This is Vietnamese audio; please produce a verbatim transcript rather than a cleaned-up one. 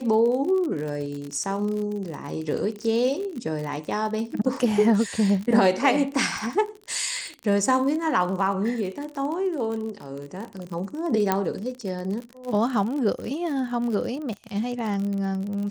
bú, rồi xong lại rửa chén, rồi lại cho bé bú, Ok, ok, rồi ok. thay tã, rồi xong cái nó lòng vòng như vậy tới tối luôn. Ừ đó, ừ, không có đi đâu được hết trơn á. Ủa không gửi ờ, không gửi mẹ hay là ờ,